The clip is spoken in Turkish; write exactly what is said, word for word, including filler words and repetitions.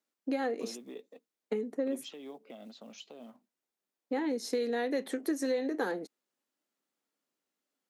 Yani Öyle işte bir e öyle bir enteresan. şey yok yani sonuçta ya. Yani şeylerde Türk dizilerinde de aynı